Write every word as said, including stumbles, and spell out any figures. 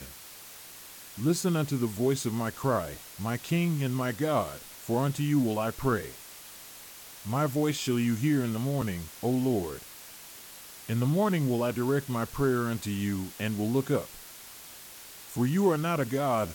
Listen unto the voice of my cry, my King and my God, for unto you will I pray. My voice shall you hear in the morning, O Lord. In the morning will I direct my prayer unto you, and will look up. For you are not a God